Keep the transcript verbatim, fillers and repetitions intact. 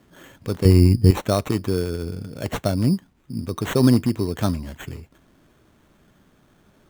but they, they started uh, expanding because so many people were coming actually.